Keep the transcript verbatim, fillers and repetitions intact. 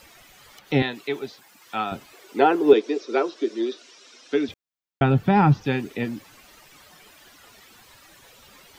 and it was uh, non-malignant, so that was good news. But it was rather fast, and, and